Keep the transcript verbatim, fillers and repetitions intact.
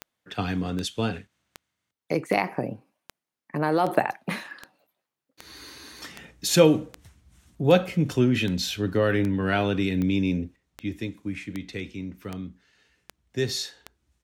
time on this planet. Exactly. And I love that. So what conclusions regarding morality and meaning do you think we should be taking from this